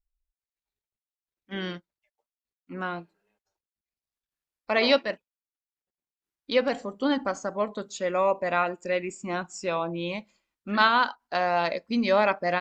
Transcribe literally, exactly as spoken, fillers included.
Mm, ma ora io per Io per fortuna il passaporto ce l'ho per altre destinazioni, ma eh, e quindi ora per